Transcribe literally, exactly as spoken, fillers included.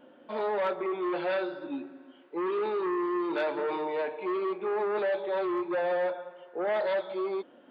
وبالهزل إنهم يكيدون كيدا وأكيد